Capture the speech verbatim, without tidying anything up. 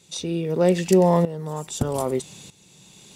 See, your legs are too long and lots, so obviously.